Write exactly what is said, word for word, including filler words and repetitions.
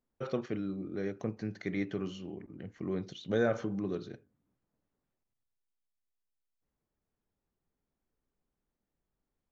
اكتر في الكونتنت كريتورز والانفلونسرز بعيد عن الفود بلوجرز يعني.